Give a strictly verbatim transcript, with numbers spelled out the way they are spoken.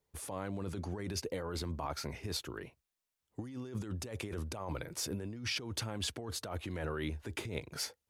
Find one of the greatest eras in boxing history. Relive their decade of dominance in the new Showtime sports documentary, The Kings.